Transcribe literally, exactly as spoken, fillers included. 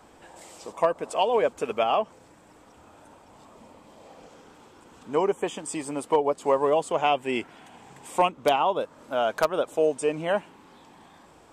So carpets all the way up to the bow. No deficiencies in this boat whatsoever. We also have the front bow that uh, cover that folds in here.